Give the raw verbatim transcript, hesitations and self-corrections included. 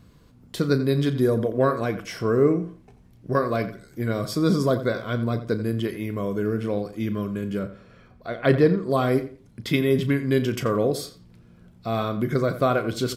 to the ninja deal, but weren't like true. Weren't like, you know, so this is like the, I'm like the ninja emo, the original emo ninja. I, I didn't like Teenage Mutant Ninja Turtles um, because I thought it was just